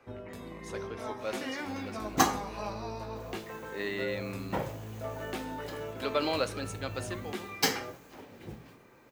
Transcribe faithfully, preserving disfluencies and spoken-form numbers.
Sacré faux pas cette semaine. Et globalement la semaine s'est bien passée pour vous?